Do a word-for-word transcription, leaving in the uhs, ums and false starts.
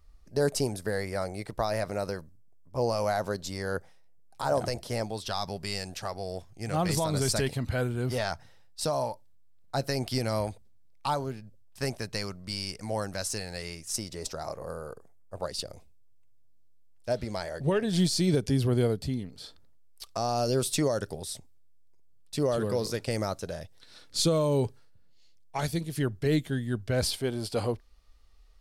their team's very young. You could probably have another below average year. I don't yeah. think Campbell's job will be in trouble. You know, not based as long on as they second. stay competitive. Yeah. So I think, you know, I would think that they would be more invested in a C J Stroud or a Bryce Young. That'd be my argument. Where did you see that these were the other teams? Uh, there's two articles. Two articles, two articles that came out today. So I think if you're Baker, your best fit is to hope